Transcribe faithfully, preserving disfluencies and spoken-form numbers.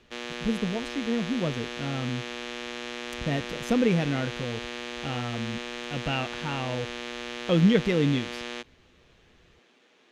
was it the Wall Street Journal? Who was it? Um, that somebody had an article um, about how, oh, New York Daily News.